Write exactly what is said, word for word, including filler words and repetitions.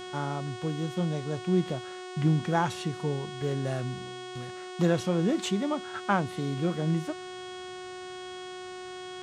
a proiezione gratuita di un classico del, della storia del cinema, anzi gli organizzatori